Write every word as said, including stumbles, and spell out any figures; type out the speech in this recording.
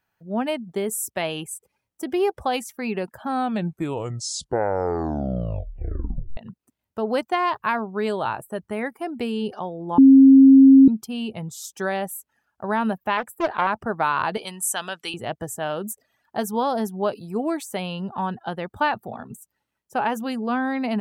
wanted this space to be a place for you to come and feel inspired. But with that, I realized that there can be a lot of anxiety and stress around the facts that I provide in some of these episodes, as well as what you're seeing on other platforms. So as we learn and